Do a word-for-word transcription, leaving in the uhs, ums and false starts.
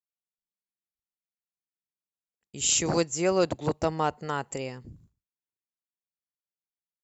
из чего делают глутамат натрия